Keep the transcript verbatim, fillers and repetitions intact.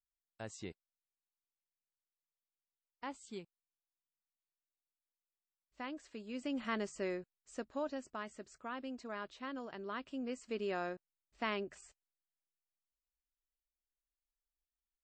Acier. Acier. Thanks for using Hanasu. Support us by subscribing to our channel and liking this video. Thanks.